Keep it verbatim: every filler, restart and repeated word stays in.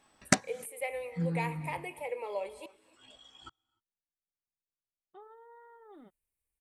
Eles fizeram em um lugar, cada que era uma lojinha.